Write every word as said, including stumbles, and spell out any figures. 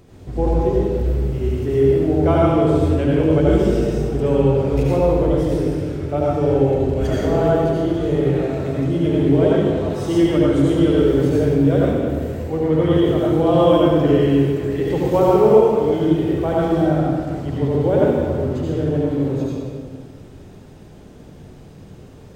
Porque hubo cambios en algunos países, pero en cuatro países, tanto Paraguay, Chile, Argentina y Uruguay, sigue con el sueño de vencer al mundial. Hoy por hoy ha jugado entre estos cuatro y España y Portugal, con Chile de buena posición.